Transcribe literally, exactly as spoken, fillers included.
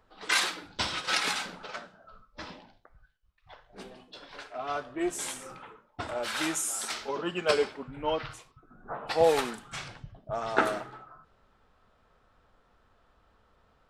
Uh, this, uh, this originally could not hold uh,